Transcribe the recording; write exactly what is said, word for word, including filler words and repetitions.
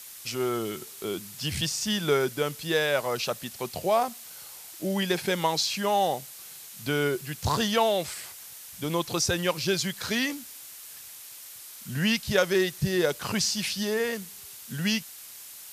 Je, euh, difficile d'un Pierre chapitre trois, où il est fait mention de, du triomphe de notre Seigneur Jésus-Christ, lui qui avait été crucifié, lui